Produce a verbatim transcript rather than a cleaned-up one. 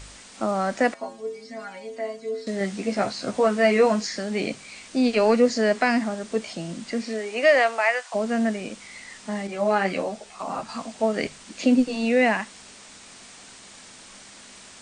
呃，在跑步机上一待就是一个小时，或者在游泳池里一游就是半个小时不停，就是一个人埋着头在那里，哎、呃，游啊游，跑啊跑，或者听听音乐啊。